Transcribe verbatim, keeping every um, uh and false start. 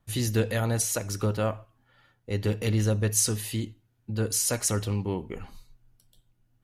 Fils de Ernest Saxe-Gotha et de Elisabeth Sophie de Saxe-Altenbourg.